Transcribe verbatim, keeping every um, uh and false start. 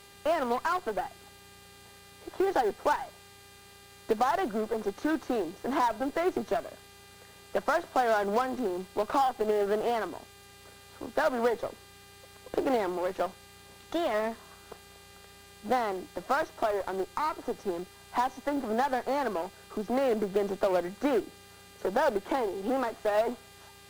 Animal alphabet. Here's how you play. Divide a group into two teams and have them face each other. The first player on one team will call out the name of an animal. So that'll be Rachel. Pick an animal, Rachel. Deer. Then, the first player on the opposite team has to think of another animal whose name begins with the letter D. So that'll be Kenny. He might say,